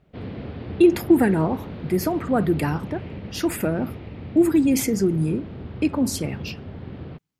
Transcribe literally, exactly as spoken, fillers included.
Il trouve alors des emplois de garde, chauffeur, ouvrier saisonnier et concierge.